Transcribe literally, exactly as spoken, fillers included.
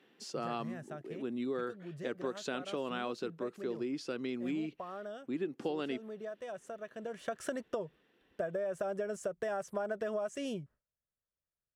Um, when you were at Brook Central and I was at Brookfield East, I mean, we we didn't pull any.